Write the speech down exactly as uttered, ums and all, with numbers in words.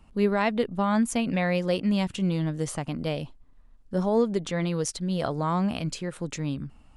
We arrived at Vaughan Saint Mary late in the afternoon of the second day. The whole of the journey was to me a long and tearful dream.